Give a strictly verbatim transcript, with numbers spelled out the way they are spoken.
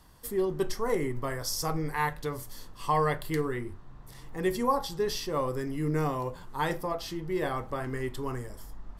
feel betrayed by a sudden act of harakiri. And if you watch this show, then you know I thought she'd be out by May twentieth.